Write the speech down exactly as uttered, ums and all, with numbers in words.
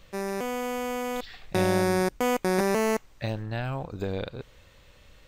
And, and now the